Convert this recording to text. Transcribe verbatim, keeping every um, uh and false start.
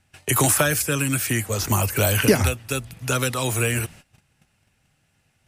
Ik kon vijf tellen in een vierkwartsmaat krijgen. Ja. En dat, dat, daar werd overheen.